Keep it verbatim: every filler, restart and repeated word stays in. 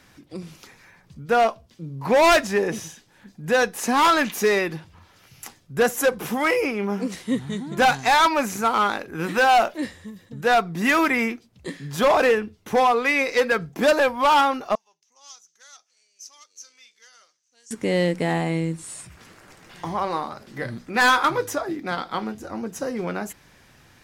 the gorgeous, the talented, the supreme, the Amazon, the the beauty, Jordan Pauline in the Billy round of applause. Girl, talk to me, girl. What's good, guys? Hold on, girl. Now I'm gonna tell you. Now I'm gonna I'm gonna tell you when I.